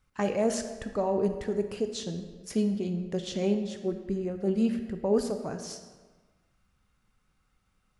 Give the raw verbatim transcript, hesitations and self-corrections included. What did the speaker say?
I asked to go into the kitchen, thinking the change would be a relief to both of us.